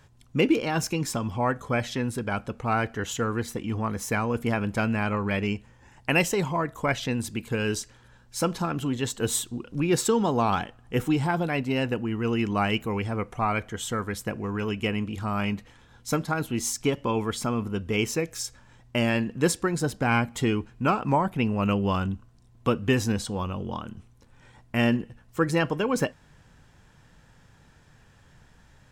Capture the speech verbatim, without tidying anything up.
Maybe asking some hard questions about the product or service that you want to sell if you haven't done that already. And I say hard questions because sometimes we just we assume a lot. If we have an idea that we really like, or we have a product or service that we're really getting behind, sometimes we skip over some of the basics. And this brings us back to not marketing one oh one, but business one oh one. And for example, there was a